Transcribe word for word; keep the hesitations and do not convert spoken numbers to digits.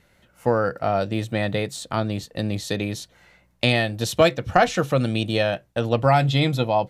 for uh, these mandates on these in these cities. And despite the pressure from the media, LeBron James of all